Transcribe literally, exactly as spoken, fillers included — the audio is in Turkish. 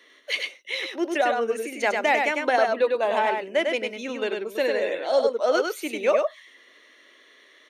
Bu travmaları sileceğim derken bayağı bloklar halinde benim yıllarımı, senelerimi alıp alıp siliyor.